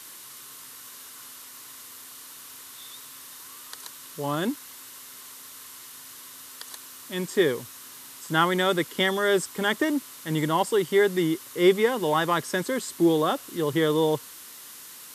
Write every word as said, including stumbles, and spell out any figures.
One and two. So now we know the camera is connected, and you can also hear the Avia, the Livox sensor, spool up. You'll hear a little